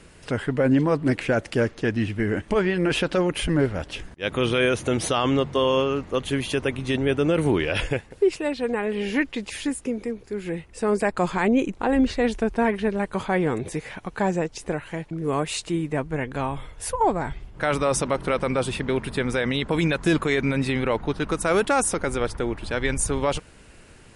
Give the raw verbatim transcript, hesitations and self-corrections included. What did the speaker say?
To chyba nie modne kwiatki, jak kiedyś były. Powinno się to utrzymywać. Jako że jestem sam, no to oczywiście taki dzień mnie denerwuje. Myślę, że należy życzyć wszystkim tym, którzy są zakochani, ale myślę, że to także dla kochających. Okazać trochę miłości i dobrego słowa. Każda osoba, która tam darzy siebie uczuciem wzajemnie, nie powinna tylko jeden dzień w roku, tylko cały czas okazywać te uczucia, więc uważam,